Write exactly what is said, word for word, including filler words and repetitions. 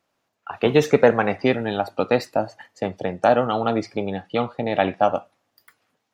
Aquellos que permanecieron en las protestas se enfrentaron a una discriminación generalizada.